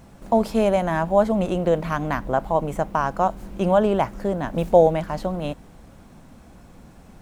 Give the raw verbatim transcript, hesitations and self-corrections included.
โอเคเลยนะเพราะว่าช่วงนี้อิงเดินทางหนักแล้วพอมีสปาก็อิงว่ารีแลกซ์ขึ้นอ่ะมีโปรไหมคะช่วงนี้